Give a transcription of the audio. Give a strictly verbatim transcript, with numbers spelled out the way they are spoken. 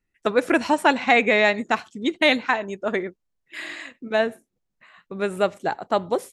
طب افرض حصل حاجة يعني تحت، مين هيلحقني طيب؟ بس بالظبط. لا طب بص،